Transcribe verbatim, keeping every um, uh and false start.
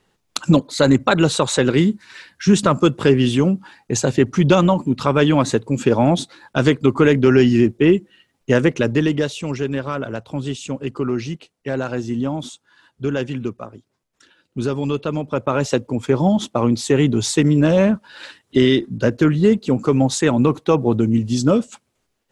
Non, ça n'est pas de la sorcellerie, juste un peu de prévision. Et ça fait plus d'un an que nous travaillons à cette conférence avec nos collègues de l'E I V P et avec la délégation générale à la transition écologique et à la résilience de la ville de Paris. Nous avons notamment préparé cette conférence par une série de séminaires et d'ateliers qui ont commencé en octobre deux mille dix-neuf